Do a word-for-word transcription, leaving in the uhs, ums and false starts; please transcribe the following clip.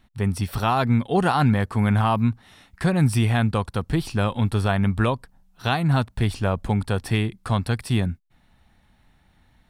Wenn Sie Fragen oder Anmerkungen haben, können Sie Herrn Doktor Pichler unter seinem Blog reinhard pichler punkt a t kontaktieren.